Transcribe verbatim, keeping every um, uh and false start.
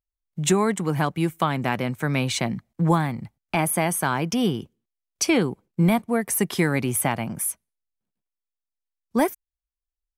George will help you find that information. one. S S I D. two. Network security settings. Let's